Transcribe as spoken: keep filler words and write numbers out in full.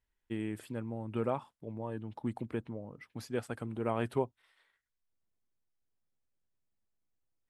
est finalement de l'art pour moi. Et donc, oui, complètement. Je considère ça comme de l'art. Et toi?